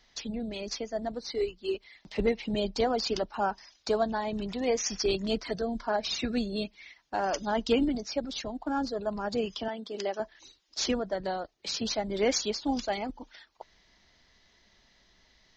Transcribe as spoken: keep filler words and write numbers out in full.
Tinu me cheza nabatsugi Pebe Pime Dewa Chilapa Dewa Nai Minduwe Sije Nye Tadung Pa Shubi Nga Game in the table Chon Kunazo Lamade Kirangi Lega Chiwa da Shisha Nires Yeson Zayanko